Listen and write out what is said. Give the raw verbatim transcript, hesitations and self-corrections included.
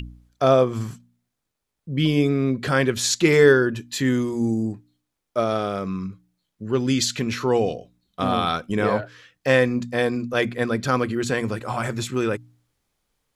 of being kind of scared to um, release control, uh, you know, yeah. and, and like, and like, Tom, like you were saying, like, oh, I have this really like